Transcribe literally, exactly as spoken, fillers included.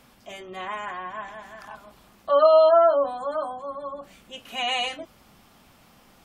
And now, oh, you came